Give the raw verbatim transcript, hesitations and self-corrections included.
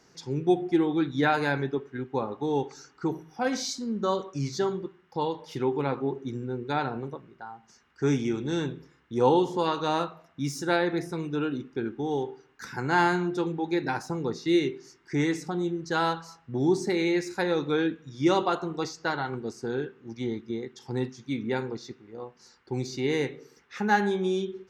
정복 기록을 이야기함에도 불구하고 그 훨씬 더 이전부터 기록을 하고 있는가라는 겁니다. 그 이유는 여호수아가 이스라엘 백성들을 이끌고 가나안 정복에 나선 것이 그의 선임자 모세의 사역을 이어받은 것이다라는 것을 우리에게 전해주기 위한 것이고요. 동시에 하나님이